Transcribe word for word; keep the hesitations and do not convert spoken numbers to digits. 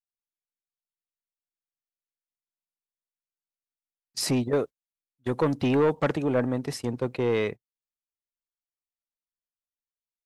Sí, yo, yo contigo particularmente siento que